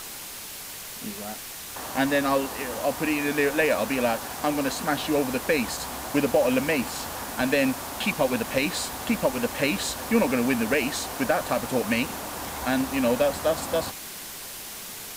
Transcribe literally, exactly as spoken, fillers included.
He's like, and then I'll I'll put it in a little later. I'll be like, I'm gonna smash you over the face with a bottle of mace, and then keep up with the pace, keep up with the pace. You're not gonna win the race with that type of talk, mate. And you know, that's that's that's.